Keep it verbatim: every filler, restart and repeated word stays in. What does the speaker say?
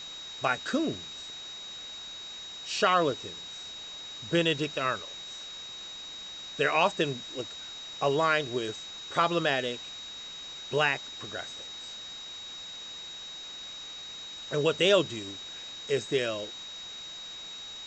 by coons, charlatans, Benedict Arnolds. They're often like, aligned with problematic black progressives. And what they'll do is they'll